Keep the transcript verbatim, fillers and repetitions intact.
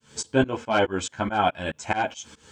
spindle fibers come out and attach